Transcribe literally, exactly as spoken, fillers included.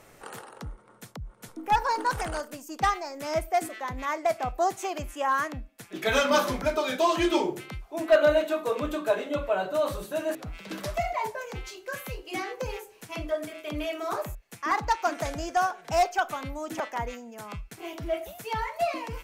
¡Qué bueno que nos visitan en este su canal de Topuchivisión! El canal más completo de todo YouTube. Un canal hecho con mucho cariño para todos ustedes. Un canal para chicos y grandes, en donde tenemos harto contenido hecho con mucho cariño. ¡Reflexiones!